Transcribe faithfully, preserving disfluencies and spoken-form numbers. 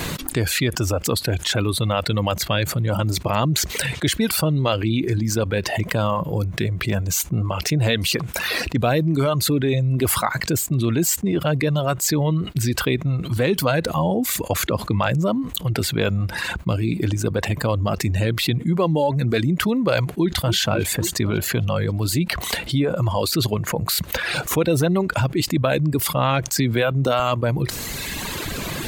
Der vierte Satz aus der Cellosonate Nummer zwei von Johannes Brahms, gespielt von Marie Elisabeth Hecker und dem Pianisten Martin Helmchen. Die beiden gehören zu den gefragtesten Solisten ihrer Generation. Sie treten weltweit auf, oft auch gemeinsam. Und das werden Marie Elisabeth Hecker und Martin Helmchen übermorgen in Berlin tun, beim Ultraschall-Festival für neue Musik, hier im Haus des Rundfunks. Vor der Sendung habe ich die beiden gefragt, sie werden da beim Ultraschall